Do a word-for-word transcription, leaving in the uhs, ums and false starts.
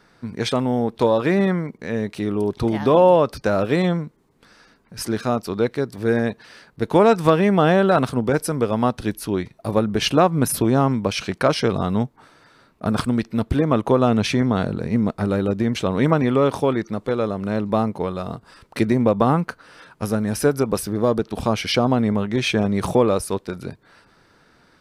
יש לנו תוארים, כאילו תעודות, תארים, סליחה, צודקת, ובכל הדברים האלה אנחנו בעצם ברמת ריצוי, אבל בשלב מסוים בשחיקה שלנו, אנחנו מתנפלים על כל האנשים האלה, על הילדים שלנו. אם אני לא יכול להתנפל על המנהל בנק או על הפקידים בבנק, אז אני אעשה את זה בסביבה הבטוחה, ששם אני מרגיש שאני יכול לעשות את זה.